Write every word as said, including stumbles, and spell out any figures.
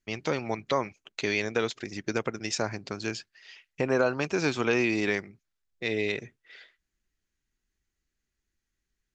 Hay un montón que vienen de los principios de aprendizaje. Entonces, generalmente se suele dividir en eh,